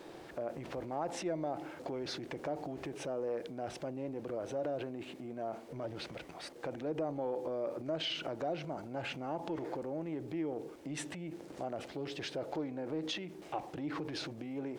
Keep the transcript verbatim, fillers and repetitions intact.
informacijama koje su itekako utjecale na smanjenje broja zaraženih i na manju smrtnost. Kad gledamo naš angažman, naš napor u koroni je bio isti, a nas složite šta koji ne veći, a prihodi su bili